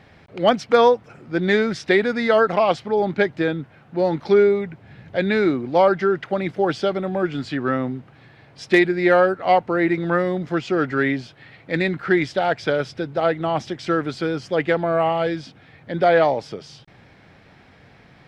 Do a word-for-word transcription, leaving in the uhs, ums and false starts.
Once built, the new state-of-the-art hospital in Picton will include a new, larger twenty-four seven emergency room, state-of-the-art operating room for surgeries, and increased access to diagnostic services like M R Is and dialysis.